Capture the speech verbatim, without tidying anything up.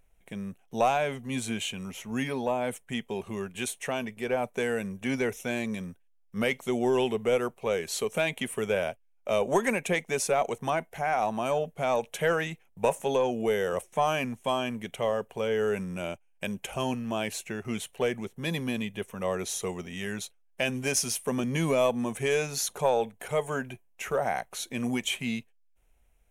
and live musicians, real live people who are just trying to get out there and do their thing and make the world a better place. So thank you for that. Uh, we're going to take this out with my pal, my old pal, Terry Buffalo Ware, a fine, fine guitar player and uh, and tone meister who's played with many, many different artists over the years. And this is from a new album of his called Covered Tracks, in which he